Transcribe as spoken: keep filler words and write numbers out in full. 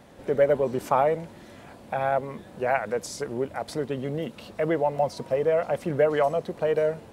The weather will be fine. Um, yeah, that's absolutely unique. Everyone wants to play there. I feel very honored to play there.